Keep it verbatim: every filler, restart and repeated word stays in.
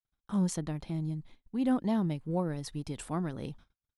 "Oh," said D'Artagnan, "we don't now make war as we did formerly."